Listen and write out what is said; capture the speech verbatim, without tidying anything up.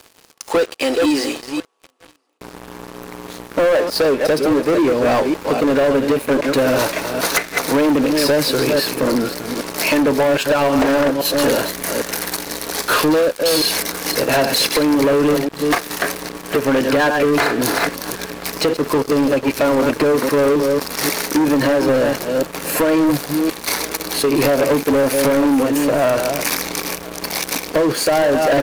quick and easy. Alright, so testing the video out, looking at all the different uh, random accessories, from handlebar style mounts to clips that have spring loaded, different adapters and typical things like you found with a GoPro. Even has a frame, so you have an open air frame with uh, both sides